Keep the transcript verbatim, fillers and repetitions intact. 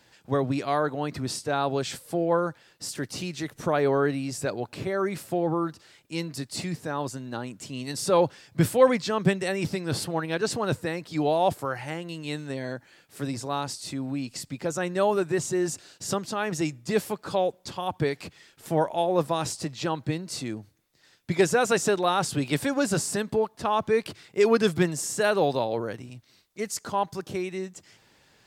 where we are going to establish four strategic priorities that will carry forward into two thousand nineteen. And so before we jump into anything this morning, I just want to thank you all for hanging in there for these last two weeks, because I know that this is sometimes a difficult topic for all of us to jump into. Because as I said last week, if it was a simple topic, it would have been settled already. It's complicated.